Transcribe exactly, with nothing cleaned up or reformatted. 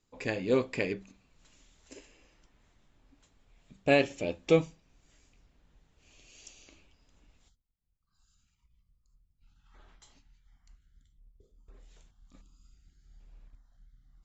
Ok, ok, perfetto.